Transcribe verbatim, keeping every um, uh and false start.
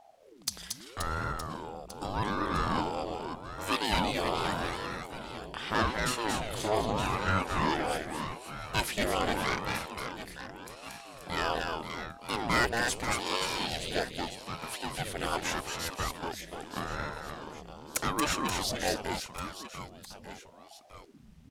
Video. How to clone your Android if you find it. Now, the Mac is packaged with a few different options. The reference is